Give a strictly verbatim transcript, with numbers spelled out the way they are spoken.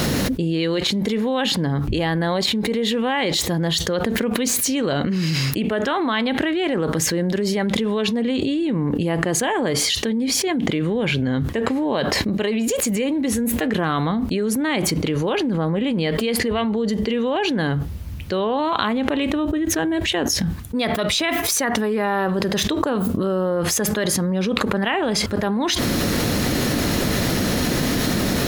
И очень тревожно. И она очень переживает, что она что-то пропустила. И потом Аня проверила по своим друзьям, тревожно ли им. И оказалось, что не всем тревожно. Так вот, проведите день без Инстаграма и узнайте, тревожно вам или нет. Если вам будет тревожно, то Аня Политова будет с вами общаться. Нет, вообще вся твоя вот эта штука э, со сторисом мне жутко понравилась, потому что